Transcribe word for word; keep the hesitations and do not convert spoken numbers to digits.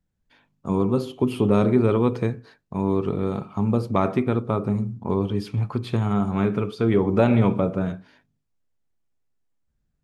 और बस कुछ सुधार की ज़रूरत है। और अ, हम बस बात ही कर पाते हैं, और इसमें कुछ हाँ, हमारी तरफ से योगदान नहीं हो पाता है।